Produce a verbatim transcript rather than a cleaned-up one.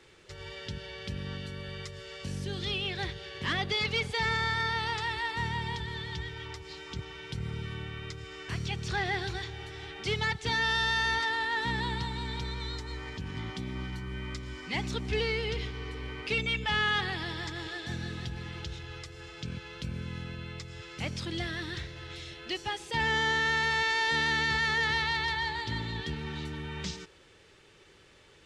Sourire à des visages à quatre heures du matin, n'être plus qu'une image, être là de passage.